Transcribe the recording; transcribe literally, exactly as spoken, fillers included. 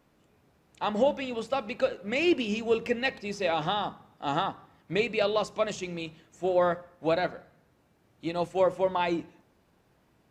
I'm hoping he will stop because maybe he will connect. You say, uh-huh, uh-huh. Maybe Allah's punishing me for whatever. You know, for, for my